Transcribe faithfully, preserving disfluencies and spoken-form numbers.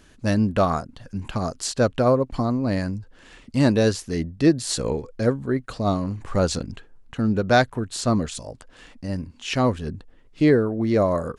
Then Dot and Tot stepped out upon land, and as they did so, every clown present turned a backward somersault and shouted, "Here we are!"